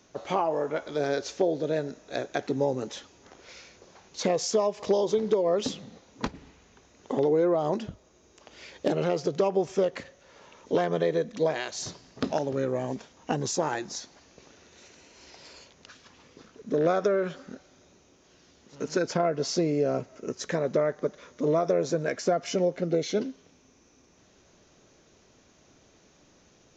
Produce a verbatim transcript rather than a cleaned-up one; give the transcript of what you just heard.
power that, that's folded in at, at the moment. It has self-closing doors all the way around, and it has the double thick laminated glass all the way around on the sides. The leather, it's, it's hard to see, uh, it's kind of dark, but the leather is in exceptional condition.